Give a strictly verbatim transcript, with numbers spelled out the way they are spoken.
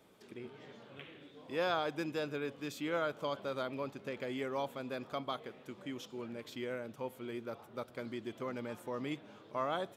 Great. Yeah, I didn't enter it this year. I thought that I'm going to take a year off and then come back to Q School next year, and hopefully that, that can be the tournament for me. All right.